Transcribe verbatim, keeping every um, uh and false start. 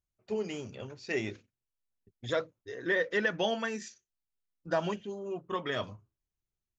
tuning, eu não sei. Já, ele, é- ele é bom, mas dá muito problema.